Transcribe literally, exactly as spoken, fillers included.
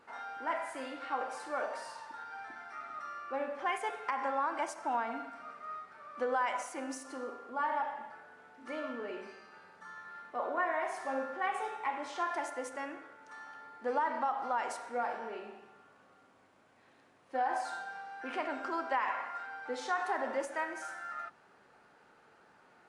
Let's see how it works. When we place it at the longest point, the light seems to light up dimly. But whereas when we place it at the shortest distance, the light bulb lights brightly. Thus, we can conclude that the shorter the distance,